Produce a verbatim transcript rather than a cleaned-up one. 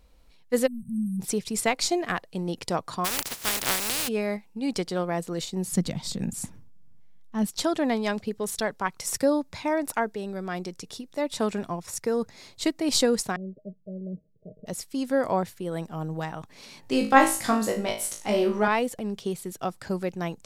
Visit the safety section at inique dot com to find our New Year, New Digital Resolutions suggestions. As children and young people start back to school, parents are being reminded to keep their children off school should they show signs of illness as fever or feeling unwell. The advice comes amidst a rise in cases of covid nineteen